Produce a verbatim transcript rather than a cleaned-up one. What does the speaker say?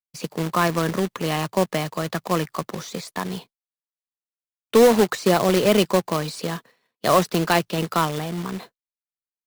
kun kaivoin ruplia ja kopeekoita kolikkopussistani. Tuohuksia oli eri kokoisia ja ostin kaikkein kalleimman.